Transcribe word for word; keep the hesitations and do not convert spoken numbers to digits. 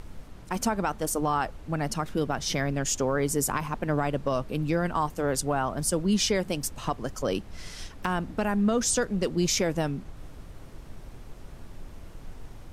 I talk about this a lot when I talk to people about sharing their stories, is I happen to write a book and you're an author as well. And so we share things publicly. Um, but I'm most certain that we share them